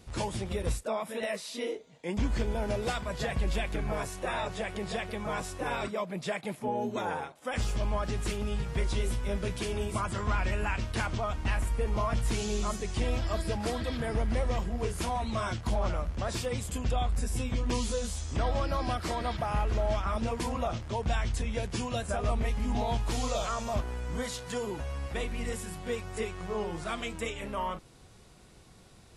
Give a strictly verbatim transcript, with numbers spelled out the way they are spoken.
Coast and get a star for that shit. And you can learn a lot by jacking, jacking my style, jacking, jacking my style. Y'all been jacking for a while. Fresh from Argentina, bitches in bikinis, Maserati, La Capa, Aston Martini. I'm the king of the mundo, mirror, mirror, who is on my corner? My shade's too dark to see you losers. No one on my corner, by law, I'm the ruler. Go back to your jeweler, tell her make you more cooler. I'm a rich dude, baby, this is big dick rules. I ain't dating on